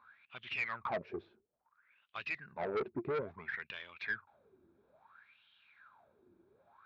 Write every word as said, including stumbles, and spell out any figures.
I became unconscious. I didn't know what became of me for a day or two.